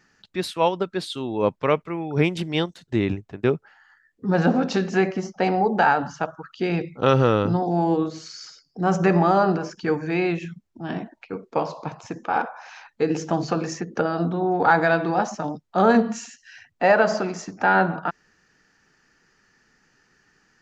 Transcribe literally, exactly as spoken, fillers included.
pessoal da pessoa, o próprio rendimento dele, entendeu? Mas eu vou te dizer que isso tem mudado, sabe por quê? Aham, Nos, nas demandas que eu vejo, né, que eu posso participar, eles estão solicitando a graduação. Antes era solicitado